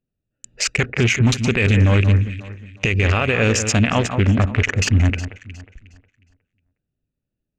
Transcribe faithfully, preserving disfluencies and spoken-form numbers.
Skeptisch mustert er den Neuling, der gerade erst seine Ausbildung abgeschlossen hat.